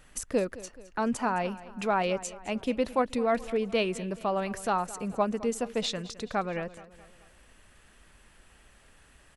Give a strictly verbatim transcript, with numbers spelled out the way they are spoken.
Cooked, untie, dry it, and keep it for two or three days in the following sauce in quantity sufficient to cover it.